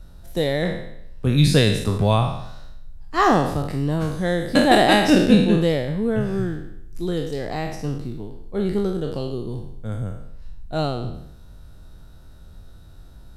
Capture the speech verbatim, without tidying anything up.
there. But you say it's the Bois? I don't fucking know. Her, you gotta ask the people there. Whoever lives there, ask them people. Or you can look it up on Google. Uh-huh. Um,